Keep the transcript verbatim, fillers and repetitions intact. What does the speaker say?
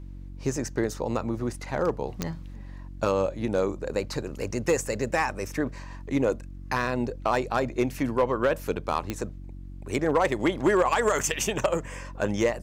his experience on that movie was terrible. Yeah. Uh, you know, they took, they did this, they did that, they threw, you know, and I, I interviewed Robert Redford about it. He said, he didn't write it, we, we were, I wrote it, you know, and yet